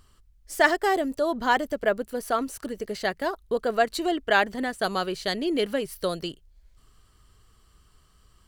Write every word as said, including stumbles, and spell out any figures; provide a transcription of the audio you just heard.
సహకారంతో భారత ప్రభుత్వ సాంస్కృతిక శాఖ ఒక వర్చువల్ ప్రార్థనా సమావేశాన్ని నిర్వహిస్తోంది.